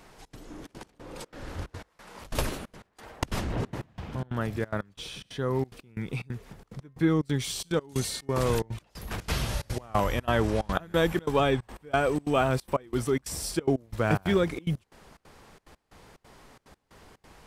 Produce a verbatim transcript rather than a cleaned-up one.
Oh my god, I'm choking. The builds are so slow. Wow, and I won. I'm not gonna lie, that last fight was like so bad. I feel like a